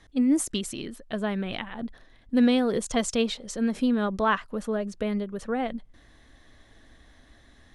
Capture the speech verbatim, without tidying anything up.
In this species, as I may add, the male is testaceous and the female black with legs banded with red.